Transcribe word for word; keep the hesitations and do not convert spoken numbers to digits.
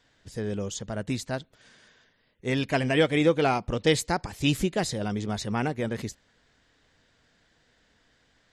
de los separatistas, el calendario ha querido que la protesta pacífica sea la misma semana que han registrado